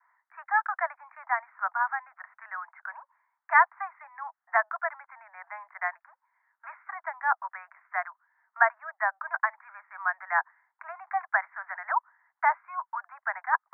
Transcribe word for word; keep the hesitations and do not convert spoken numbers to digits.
చికాకు కలిగించే దాని స్వభావాన్ని దృష్టిలో ఉంచుకుని క్యాప్సైసిన్ను దగ్గు పరిమితిని నిర్ణయించడానికి విస్తృతంగా ఉపయోగిస్తారు మరియు దగ్గును అణిచివేసే మందుల క్లినికల్ పరిశోధనలో టస్సివ్ ఉద్దీపనగా